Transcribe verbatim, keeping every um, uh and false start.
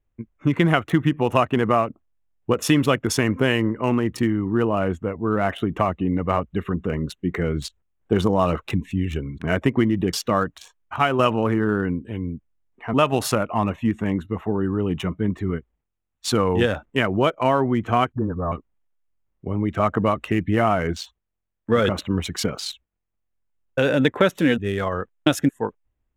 You can have two people talking about what seems like the same thing, only to realize that we're actually talking about different things because there's a lot of confusion. And I think we need to start high level here and, and level set on a few things before we really jump into it. So yeah, yeah, what are we talking about when we talk about K P Is for right. customer success? Uh, and the question is, they are asking for